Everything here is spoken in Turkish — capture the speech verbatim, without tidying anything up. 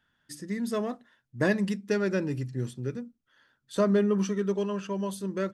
istediğim zaman ben git demeden de gitmiyorsun dedim. Sen benimle bu şekilde konuşamazsın. Ben